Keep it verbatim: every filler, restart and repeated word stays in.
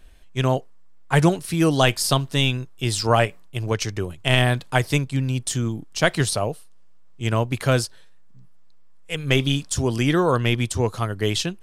you know, I don't feel like something is right in what you're doing. And I think you need to check yourself, you know, because it may be to a leader or maybe to a congregation.